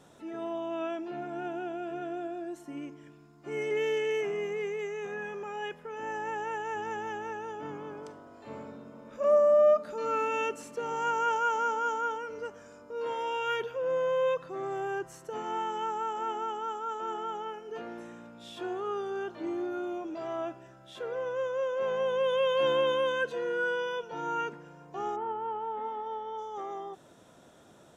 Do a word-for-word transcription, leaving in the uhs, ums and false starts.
Your mercy, hear my prayer. Who could stand, Lord, who could stand? Should you mark, should you mark all?